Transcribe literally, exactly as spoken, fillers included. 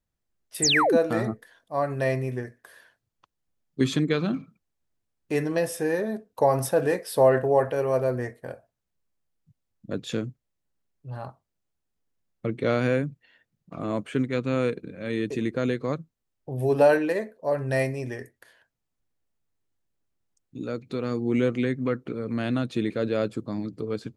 चिलिका हाँ हाँ। लेक और नैनी लेक। क्वेश्चन क्या था? इनमें से कौन सा लेक सॉल्ट वाटर वाला लेक है? अच्छा। हाँ। और क्या है? ऑप्शन क्या था? ये चिलिका लेक और वुलर लेक और नैनी लेक। लग तो रहा वुलर लेक, बट मैं ना चिलिका जा चुका हूँ तो वैसे